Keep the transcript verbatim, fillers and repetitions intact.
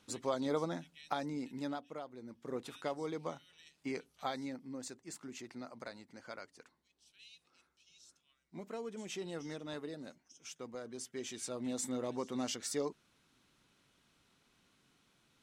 запланированы, они не направлены против кого-либо, и они носят исключительно оборонительный характер. Мы проводим учения в мирное время, чтобы обеспечить совместную работу наших сил